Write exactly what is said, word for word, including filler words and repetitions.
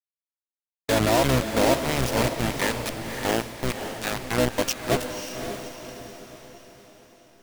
Der Name Dortmund sollte